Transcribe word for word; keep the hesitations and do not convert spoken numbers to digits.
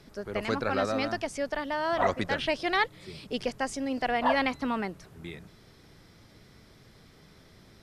Pero tenemos conocimiento que ha sido trasladada al, al hospital, hospital regional sí. y que está siendo intervenida en este momento. Bien.